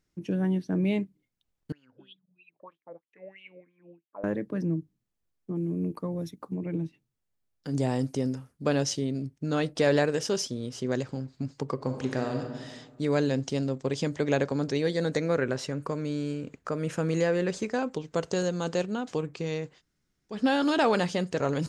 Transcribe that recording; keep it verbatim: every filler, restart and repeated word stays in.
muchos años también. Padre, pues no, no, no, nunca hubo así como relación. Ya entiendo. Bueno, si no hay que hablar de eso, sí, sí, vale, es un, un poco complicado, ¿no? Igual lo entiendo. Por ejemplo, claro, como te digo, yo no tengo relación con mi, con mi familia biológica por parte de materna porque, pues no, no era buena gente realmente.